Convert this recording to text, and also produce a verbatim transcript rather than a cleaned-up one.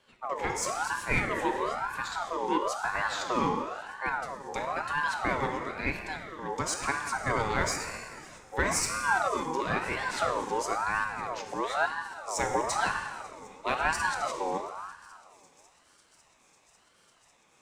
Du kannst die Fälle für diesen verschiedenen Lebensbereich steuern. Und natürlich bei der Überlegung, was kannst du überlassen? Was würde die Erwähnung dieser Angesprochen sabotieren? Ja, weiß nicht, wo.